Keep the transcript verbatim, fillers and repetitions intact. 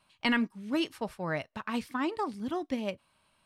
And I'm grateful for it. But I find a little bit